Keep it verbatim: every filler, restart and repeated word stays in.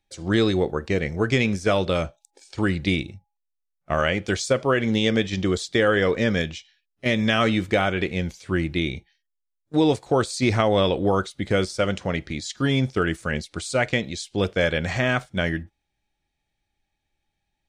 That's really what we're getting. We're getting Zelda three D. All right. They're separating the image into a stereo image, and now you've got it in three D. We'll, of course, see how well it works because seven twenty p screen, thirty frames per second. You split that in half. Now you're